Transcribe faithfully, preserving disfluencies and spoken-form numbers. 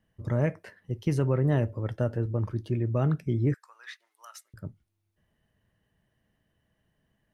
Проект, який забороняє повертати збанкрутілі банки їх колишнім власникам.